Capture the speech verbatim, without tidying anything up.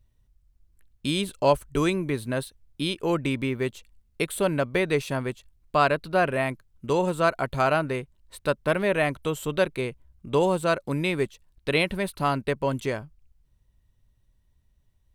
Ease of doing business E O D B ਵਿੱਚ ਇੱਕ ਸੌ ਨੱਬੇ ਦੇਸ਼ਾਂ ਵਿੱਚ ਭਾਰਤ ਦਾ ਰੈਂਕ ਦੋ ਹਜ਼ਾਰ ਅਠਾਰਾਂ ਦੇ ਸਤੱਤਰਵੇਂ ਰੈਂਕ ਤੋਂ ਸੁਧਰ ਕੇ ਦੋ ਹਜ਼ਾਰ ਉੱਨੀ ਵਿੱਚ ਤਰੇਹਠਵੇਂ ਸਥਾਨ ਤੇ ਪਹੁੰਚਿਆ।